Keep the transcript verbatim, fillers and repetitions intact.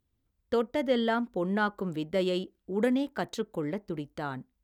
தொட்டதெல்லாம் பொன்னாக்கும் வித்தையை உடனே கற்றுக்கொள்ளத் துடித்தான்.